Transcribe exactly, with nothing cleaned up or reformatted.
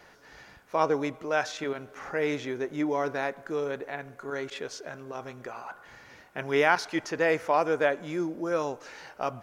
Father, we bless you and praise you that you are that good and gracious and loving God. And we ask you today, Father, that you will uh,